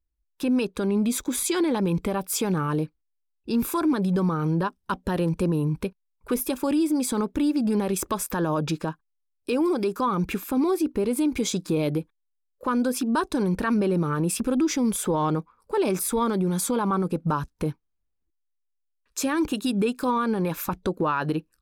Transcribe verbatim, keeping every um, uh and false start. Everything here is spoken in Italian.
che mettono in discussione la mente razionale. In forma di domanda, apparentemente, questi aforismi sono privi di una risposta logica e uno dei koan più famosi per esempio ci chiede: quando si battono entrambe le mani si produce un suono, qual è il suono di una sola mano che batte? C'è anche chi dei koan ne ha fatto quadri,